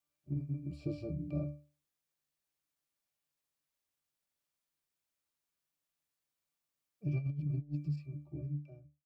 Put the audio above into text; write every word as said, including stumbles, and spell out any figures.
sesenta. Eran los mil novecientos cincuenta.